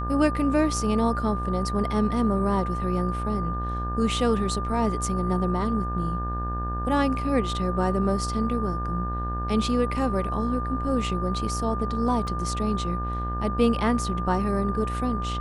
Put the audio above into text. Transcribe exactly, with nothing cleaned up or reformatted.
We were conversing in all confidence when M M arrived with her young friend, who showed her surprise at seeing another man with me. But I encouraged her by the most tender welcome, and she recovered all her composure when she saw the delight of the stranger at being answered by her in good French.